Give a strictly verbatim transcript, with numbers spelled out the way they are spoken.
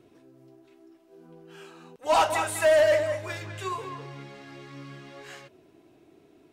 What you say you will do,